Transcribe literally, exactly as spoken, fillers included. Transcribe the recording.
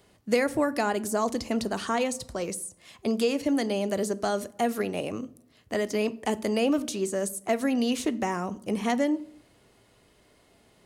Therefore God exalted him to the highest place and gave him the name that is above every name, that at the name of Jesus every knee should bow in heaven